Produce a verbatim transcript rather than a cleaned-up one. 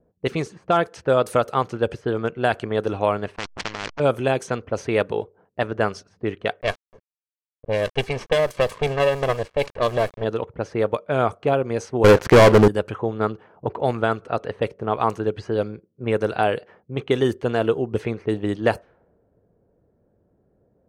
Det finns starkt stöd för att antidepressiva läkemedel har en effekt som är överlägsen placebo, evidensstyrka ett. Det finns stöd för att skillnaden mellan effekt av läkemedel och placebo ökar med svårighetsgraden i depressionen och omvänt att effekten av antidepressiva medel är mycket liten eller obefintlig vid lätt